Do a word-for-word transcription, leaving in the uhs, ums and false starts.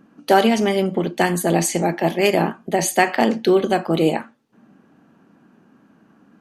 victòries més importants de la seva carrera destaca el Tour de Corea.